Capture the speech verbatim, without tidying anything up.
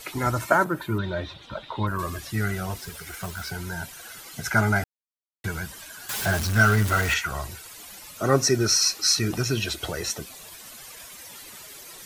Now the fabric's really nice. It's got corduroy material. Let's see if we can focus in there. It's got a nice to it, and it's very, very strong. I don't see this suit. This is just placed.